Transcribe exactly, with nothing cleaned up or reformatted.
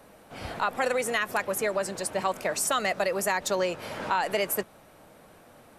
Uh, part of the reason AFLAC was here wasn't just the healthcare summit, but it was actually uh, that it's the